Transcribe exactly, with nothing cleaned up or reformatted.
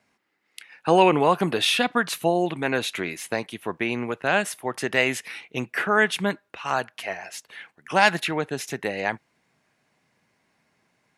Hello and welcome to Shepherd's Fold Ministries. Thank you for being with us for today's Encouragement Podcast. We're glad that you're with us today. I'm